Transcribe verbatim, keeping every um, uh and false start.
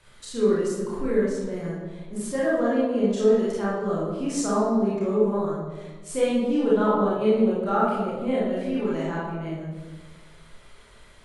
Stuart is the queerest man. Instead of letting me enjoy the tableau, he solemnly drove on, saying he would not want anyone gawking at him if he were the happy man.